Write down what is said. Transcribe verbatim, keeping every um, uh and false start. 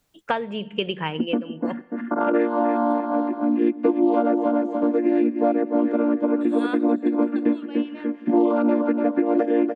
कल जीत के दिखाएंगे तुमको। हाँ,